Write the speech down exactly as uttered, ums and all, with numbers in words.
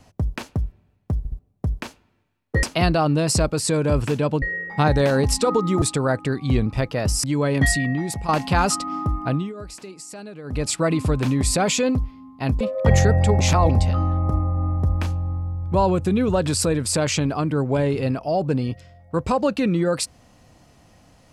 And on this episode of the Double... Hi there, it's W's director Ian Pickus. U A M C News Podcast. A New York State senator gets ready for the new session, and a trip to Washington. Well, with the new legislative session underway in Albany, Republican New York